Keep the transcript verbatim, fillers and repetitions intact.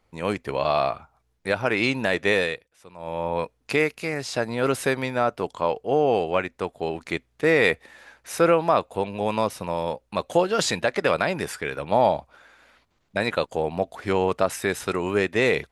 においては、やはり院内で、その、経験者によるセミナーとかを割とこう受けて、それをまあ今後のその、まあ向上心だけではないんですけれども、何かこう目標を達成する上で、